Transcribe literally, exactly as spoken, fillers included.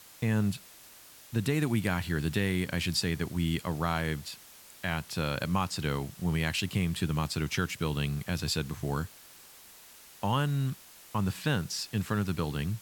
And the day that we got here, the day, I should say, that we arrived at, uh, at Matsudo, when we actually came to the Matsudo church building, as I said before, on, on the fence in front of the building,